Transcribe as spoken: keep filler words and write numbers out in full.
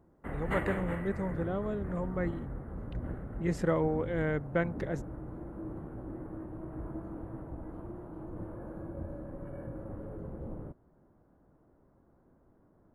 هم كانوا مهمتهم في الأول إن هم يسرقوا بنك أس...